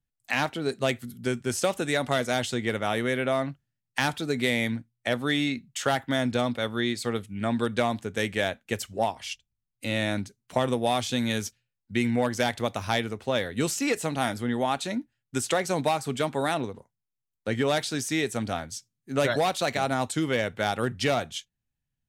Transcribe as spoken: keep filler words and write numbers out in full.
after the like the, the stuff that the umpires actually get evaluated on after the game, every TrackMan dump, every sort of number dump that they get gets washed. And part of the washing is being more exact about the height of the player. You'll see it sometimes when you're watching. The strike zone box will jump around a little. Like you'll actually see it sometimes. Like right. watch like an Altuve at bat or a Judge.